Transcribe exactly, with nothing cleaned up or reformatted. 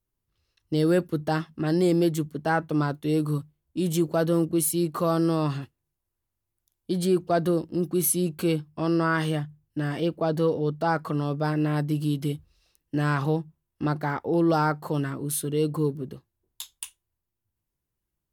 na-ewepụta ma na-emejupụta atụmatụ ego iji kwado nkwụsi ike ọnụ ọha iji kwado nkwụsi ike ọnụ ahịa na ịkwado uto akụnụba na-adịgide na-ahụ maka ụlọ akụ na usoro ego obodo.